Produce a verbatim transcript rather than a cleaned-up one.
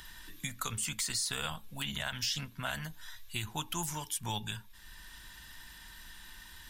eut comme successeurs William Shinkman et Otto Wurzburg.